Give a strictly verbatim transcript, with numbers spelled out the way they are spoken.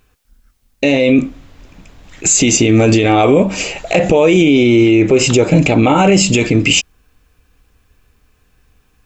Eh, sì, sì, immaginavo. E poi, poi si gioca anche a mare, si gioca in piscina.